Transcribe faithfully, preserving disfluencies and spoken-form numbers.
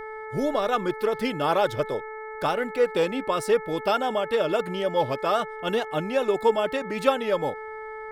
હું મારા મિત્રથી નારાજ હતો કારણ કે તેની પાસે પોતાના માટે અલગ નિયમો હતા અને અન્ય લોકો માટે બીજા નિયમો.